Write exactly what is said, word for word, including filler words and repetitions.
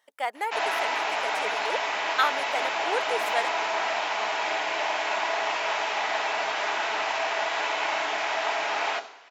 కర్ణాటక సంగీత కచేరీలో ఆమె తన పూర్తి స్వరం